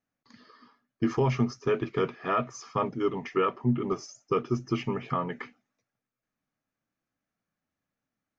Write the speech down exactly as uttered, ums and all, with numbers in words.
Die Forschungstätigkeit Hertz fand ihren Schwerpunkt in der statistischen Mechanik.